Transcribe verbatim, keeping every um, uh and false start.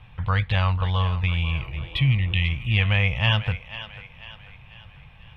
breakdown below the two hundred day E M A and the